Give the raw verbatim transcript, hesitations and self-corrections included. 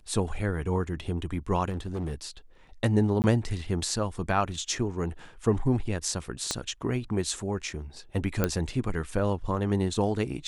So Herod ordered him to be brought into the midst, and then lamented himself about his children, from whom he had suffered such great misfortunes, and because Antipater fell upon him in his old age,